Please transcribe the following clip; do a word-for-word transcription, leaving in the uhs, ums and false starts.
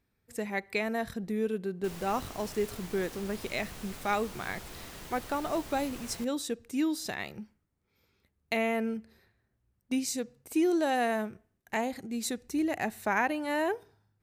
te herkennen gedurende de dag als dit gebeurt, omdat je echt die fout maakt. Maar het kan ook bij iets heel subtiels zijn. En die subtiele, die subtiele ervaringen,